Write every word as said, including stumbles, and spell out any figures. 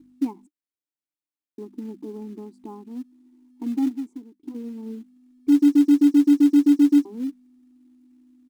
Yes, looking at the Rainbow's Daughter, and then he said appealingly, sorry?